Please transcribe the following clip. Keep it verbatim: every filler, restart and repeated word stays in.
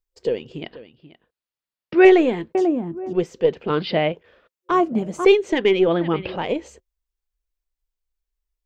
doing here. Brilliant, Brilliant, whispered Planchet. I've never seen so many all in one place.